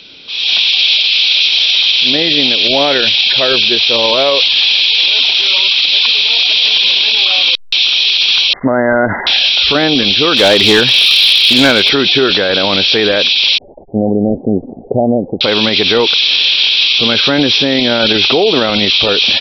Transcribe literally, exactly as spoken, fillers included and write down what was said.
Amazing that water carved this all out. My uh, friend and tour guide here, he's not a true tour guide, I want to say that. Nobody makes any comments if I ever make a joke. But my friend is saying uh, there's gold around these parts.